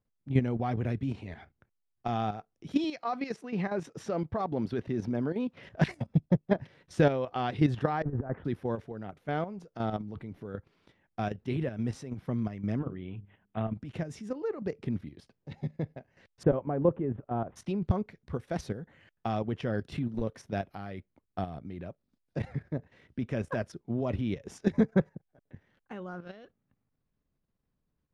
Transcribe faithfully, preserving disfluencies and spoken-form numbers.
you know, why would I be here? Uh, he obviously has some problems with his memory. So uh, his drive is actually four oh four not found. Um, looking for uh, data missing from my memory um, because he's a little bit confused. So my look is uh, Steampunk Professor, uh, which are two looks that I uh, made up because that's what he is. I love it.